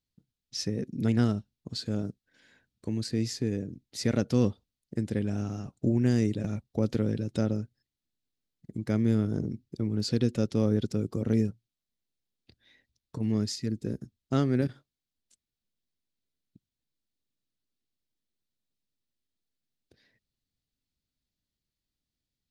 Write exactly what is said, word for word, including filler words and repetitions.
Se, no hay nada. O sea, ¿cómo se dice? Cierra todo entre la una y las cuatro de la tarde. En cambio, en, en Buenos Aires está todo abierto de corrido. ¿Cómo decirte? Ah, mira,